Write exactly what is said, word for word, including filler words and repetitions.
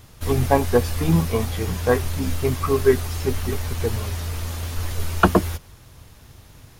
Invent a steam engine that he improved significantly.